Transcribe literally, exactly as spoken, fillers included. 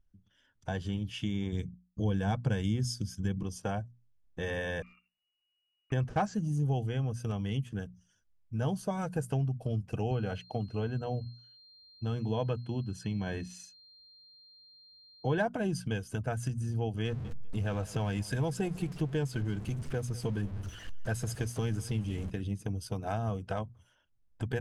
A gente olhar para isso, se debruçar, tentar se desenvolver emocionalmente, né? Não só a questão do controle, eu acho que controle não, não engloba tudo, assim, mas olhar para isso mesmo, tentar se desenvolver em relação a isso. Eu não sei o que que tu pensa, Júlio, o que que tu pensa sobre essas questões, assim, de inteligência emocional e tal. Tu